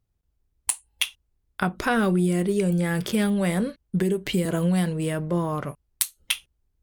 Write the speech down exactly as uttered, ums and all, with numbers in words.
Apar wiye aryo nyaka ki angwen bedo pyera angwen wiye aboro.